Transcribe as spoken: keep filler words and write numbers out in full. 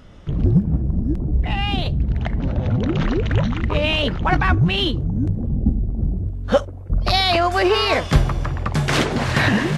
Hey! Hey, what about me? Hey, over here!